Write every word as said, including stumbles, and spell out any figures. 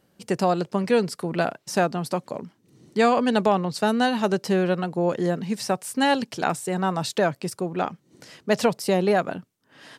nittiotalet på en grundskola söder om Stockholm. Jag och mina barndomsvänner hade turen att gå i en hyfsat snäll klass i en annars stökig skola. Med trotsiga elever.